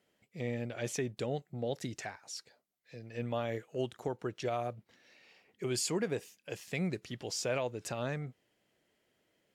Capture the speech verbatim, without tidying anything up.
And I say, don't multitask. And in my old corporate job, it was sort of a, th- a thing that people said all the time.